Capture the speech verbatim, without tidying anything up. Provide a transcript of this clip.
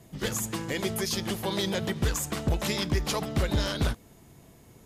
Best, anything she do for me not the best. Monkey they chop banana.